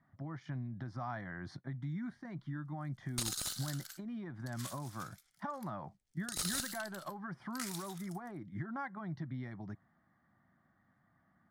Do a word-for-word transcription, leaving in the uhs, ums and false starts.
abortion desires, do you think you're going to win any of them over? Hell no. You're you're the guy that overthrew Roe v. Wade. You're not going to be able to